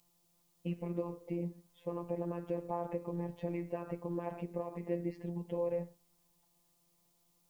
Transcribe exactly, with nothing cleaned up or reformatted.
I prodotti sono per la maggior parte commercializzati con marchi propri del distributore.